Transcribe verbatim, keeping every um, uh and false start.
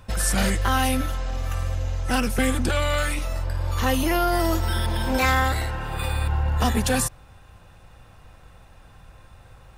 Say I'm not afraid to die. How you? Nah. I'll be dressed.